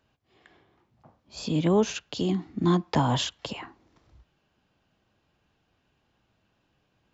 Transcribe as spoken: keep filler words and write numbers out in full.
сережки наташки